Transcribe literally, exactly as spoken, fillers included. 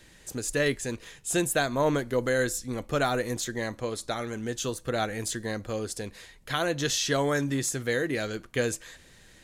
mistakes. And since that moment, Gobert's, you know, put out an Instagram post, Donovan Mitchell's put out an Instagram post, and kind of just showing the severity of it, because